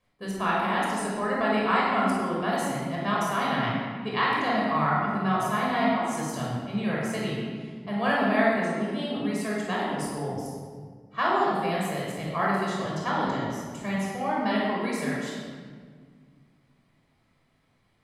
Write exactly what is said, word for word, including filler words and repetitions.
This podcast is supported by the Icahn School of Medicine at Mount Sinai, the academic arm of the Mount Sinai Health System in New York City, and one of America's leading research medical schools. How will advances in artificial intelligence transform medical research?